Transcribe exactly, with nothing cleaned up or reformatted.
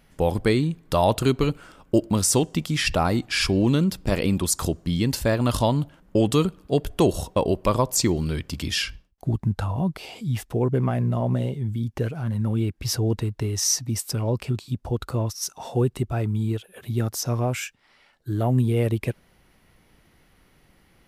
Barbey darüber, ob man solche Steine schonend per Endoskopie entfernen kann oder ob doch eine Operation nötig ist. Guten Tag, Yves Barbey mein Name, wieder eine neue Episode des Viszeralchirurgie-Podcasts. Heute bei mir Riyad Sarash, langjähriger